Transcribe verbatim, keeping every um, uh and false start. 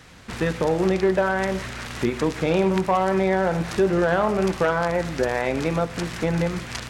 This old nigger died. People came from far and near and stood around and cried. They hanged him up and skinned him,